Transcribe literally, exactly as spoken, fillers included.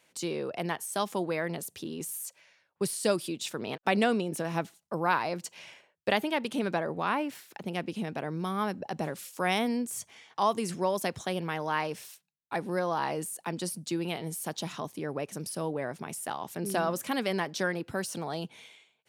do. And that self-awareness piece was so huge for me. And by no means have arrived, but I think I became a better wife. I think I became a better mom, a better friend. All these roles I play in my life, I realized I'm just doing it in such a healthier way because I'm so aware of myself. And mm-hmm. so I was kind of in that journey personally.